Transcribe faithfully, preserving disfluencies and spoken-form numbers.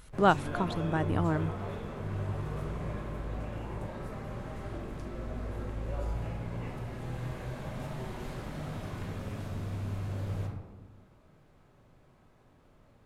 Bluff caught him by the arm.